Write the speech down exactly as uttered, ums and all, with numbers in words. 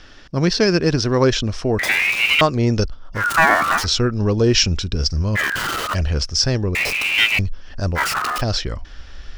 When we say that it is a relation of four, it does not mean that it's a certain relation to Desdemona and has the same relation and Cassio.